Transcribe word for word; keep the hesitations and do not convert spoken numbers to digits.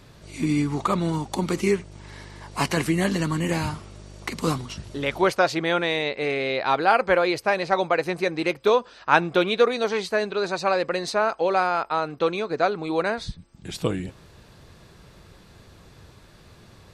y buscamos competir hasta el final de la manera que podamos. Le cuesta a Simeone eh, hablar, pero ahí está en esa comparecencia en directo. Antoñito Ruiz, no sé si está dentro de esa sala de prensa. Hola, Antonio, ¿qué tal? Muy buenas. Estoy.